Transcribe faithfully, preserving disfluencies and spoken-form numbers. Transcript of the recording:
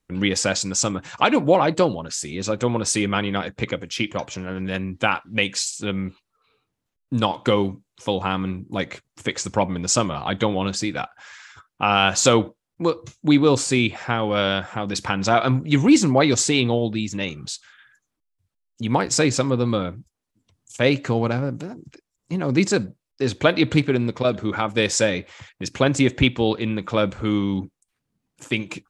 and reassess in the summer. I don't. What I don't want to see is I don't want to see a Man United pick up a cheap option and then that makes them not go full ham and like fix the problem in the summer. I don't want to see that. Uh, so well, we will see how uh, how this pans out. And the reason why you're seeing all these names, you might say some of them are fake or whatever, but you know these are. There's plenty of people in the club who have their say. There's plenty of people in the club who think